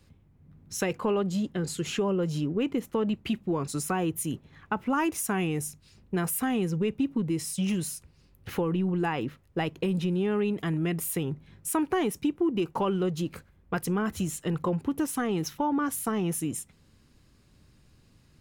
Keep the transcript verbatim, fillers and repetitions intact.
psychology and sociology, where they study people and society. Applied science, now science where people they use for real life, like engineering and medicine. Sometimes people they call logic, mathematics, and computer science formal sciences.